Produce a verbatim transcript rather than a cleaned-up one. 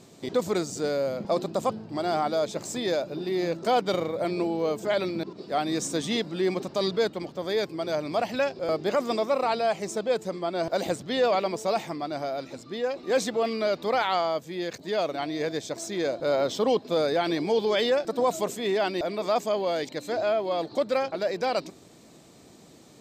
تفرز أو تتفق معناها على شخصية اللي قادر أنه فعلا يعني يستجيب لمتطلبات ومقتضيات معناها المرحلة بغض النظر على حساباتهم معناها الحزبية وعلى مصالحهم معناها الحزبية. يجب أن تراعى في اختيار يعني هذه الشخصية شروط يعني موضوعية تتوفر فيه يعني النظافة والكفاءة والقدرة على إدارة